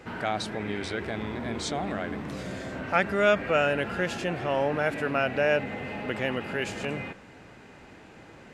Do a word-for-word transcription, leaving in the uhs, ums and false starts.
Gospel music and, and songwriting. I grew up uh, in a Christian home after my dad became a Christian.